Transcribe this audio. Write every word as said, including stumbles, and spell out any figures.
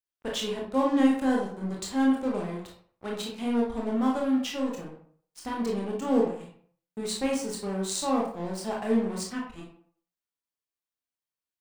But she had gone no further than the turn of the road when she came upon a mother and children standing in a doorway, whose faces were as sorrowful as her own was happy.